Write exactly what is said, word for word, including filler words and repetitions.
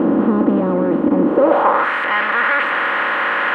happy hours, and so forth. And